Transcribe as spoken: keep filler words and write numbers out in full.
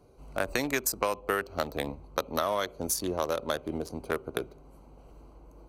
I think it's about bird hunting, but now I can see how that might be misinterpreted.